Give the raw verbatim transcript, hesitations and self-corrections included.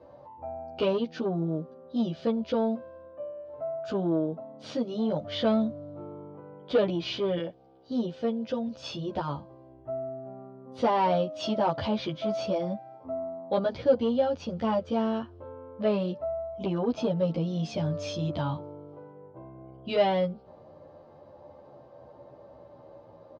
给主一分钟，主赐你永生。这里是一分钟祈祷。在祈祷开始之前，我们特别邀请大家为刘姐妹的意向祈祷。愿